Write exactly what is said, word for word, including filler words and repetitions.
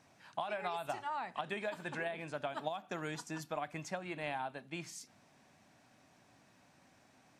I don't either. I do go for the Dragons. I don't like the Roosters, but I can tell you now that this